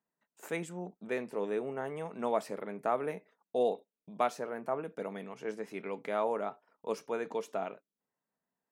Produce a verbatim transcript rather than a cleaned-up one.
Facebook dentro de un año no va a ser rentable o va a ser rentable pero menos. Es decir, lo que ahora os puede costar